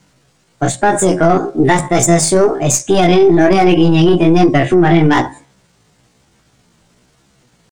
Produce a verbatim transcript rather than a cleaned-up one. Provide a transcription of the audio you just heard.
Ospatzeko, dasta ezazu ezkiaren lorearekin egiten den perfumaren bat.